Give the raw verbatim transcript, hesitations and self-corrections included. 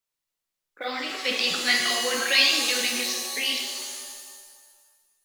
chronic fatigue when overtraining during his pre